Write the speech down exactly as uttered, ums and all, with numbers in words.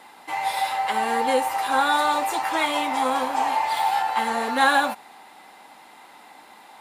and it's called to claim her, and I've